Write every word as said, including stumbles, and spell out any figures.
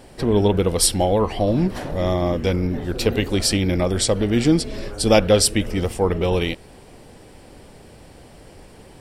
To a little bit of a smaller home uh, than you're typically seeing in other subdivisions, so that does speak to the affordability.